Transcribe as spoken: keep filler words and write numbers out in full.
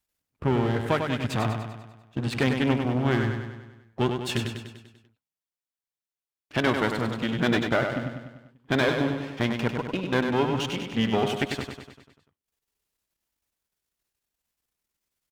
på øh, folkelig guitar. Så det skal han give nogle gode øh, råd til. Han er jo førstehåndskilde, han er ekspertkilde. Han er alt muligt. Han kan på en eller anden måde måske blive vores fikser.